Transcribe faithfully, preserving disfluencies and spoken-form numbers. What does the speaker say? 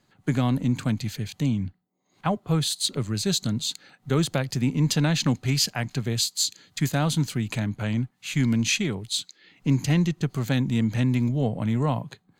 begun in twenty fifteen. Outposts of Resistance goes back to the international peace activists' two thousand three campaign Human Shields, intended to prevent the impending war on Iraq,